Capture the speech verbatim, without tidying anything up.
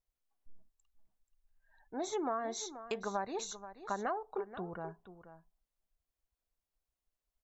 Нажимаешь и говоришь «Канал Культура».